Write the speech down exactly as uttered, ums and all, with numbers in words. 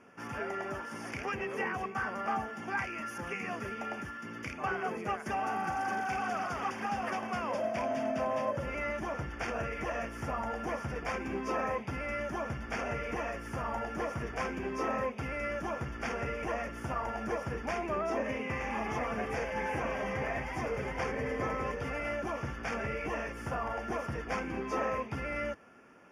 Put it down with my phone playing skills. Motherfucker! Come on! One more again. Play that song, Mister D J. Play that song, Mister D J. Play that song, Mister D J. I'm trying to take me something back to the crib. Play that song, Mister D J.